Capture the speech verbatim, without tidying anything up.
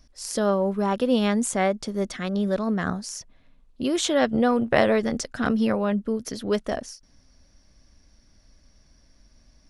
So Raggedy Ann said to the tiny little mouse, "You should have known better than to come here when Boots is with us."